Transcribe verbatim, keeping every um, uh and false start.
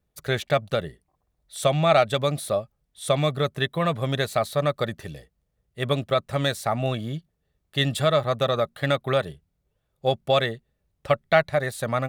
ଖ୍ରୀଷ୍ଟାବ୍ଦରେ, ସମ୍ମା ରାଜବଂଶ ସମଗ୍ର ତ୍ରିକୋଣଭୂମିରେ ଶାସନ କରିଥିଲେ ଏବଂ ପ୍ରଥମେ ସାମୁଇ, କିଞ୍ଝର ହ୍ରଦର ଦକ୍ଷିଣ କୂଳରେ ଓ ପରେ ଥଟ୍ଟାଠାରେ ସେମାନଙ୍କ